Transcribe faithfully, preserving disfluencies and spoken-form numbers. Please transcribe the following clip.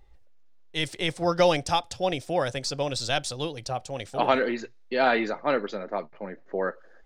If if we're going top twenty-four, I think Sabonis is absolutely top twenty-four. one hundred, he's, yeah, he's one hundred percent a top twenty-four.